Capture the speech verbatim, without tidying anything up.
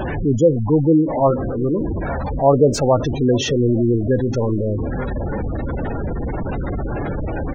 You just Google or you know organs of articulation and you will get it on there.